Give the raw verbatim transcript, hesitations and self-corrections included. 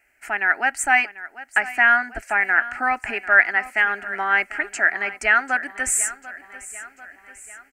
Fine Art website, I found the Fine Art Pearl paper, and I found my printer, and I downloaded this